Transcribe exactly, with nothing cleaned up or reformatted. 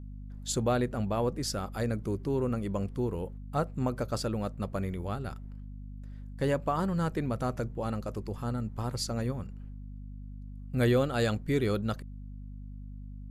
Subalit ang bawat isa ay nagtuturo ng ibang turo at magkakasalungat na paniniwala. Kaya paano natin matatagpuan ang katotohanan para sa ngayon? Ngayon ay ang period na